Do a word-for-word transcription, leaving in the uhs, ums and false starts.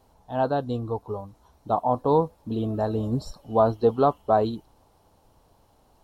Another Dingo clone, the Otto Blindalings, was developed by